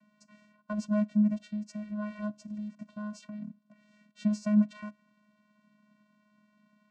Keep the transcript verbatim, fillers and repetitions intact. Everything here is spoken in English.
I was working with a tutor who I had to leave the classroom. She was so much happier.